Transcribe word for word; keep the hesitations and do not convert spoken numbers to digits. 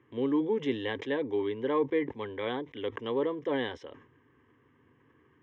मुलुगू जिल्ल्यांतल्या गोविंदरावपेट मंडळांत लक्नवरम तळें आसा.